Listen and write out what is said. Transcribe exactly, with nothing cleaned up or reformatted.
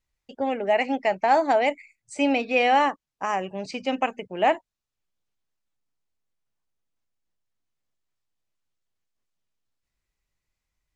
Y como lugares encantados, a ver si me lleva a algún sitio en particular.